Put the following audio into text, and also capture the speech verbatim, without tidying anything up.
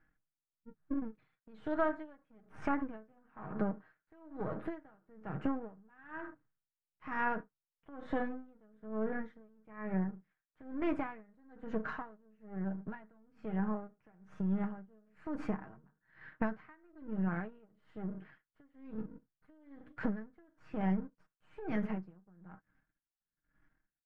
嗯，你说到这个条家庭条件好的，就我最早最早就我妈她做生意的时候认识了一家人，就是那家人真的就是靠就是卖东西然后转型然后就富起来了嘛，然后他那个女儿也是就是就是可能就前去年才结婚的，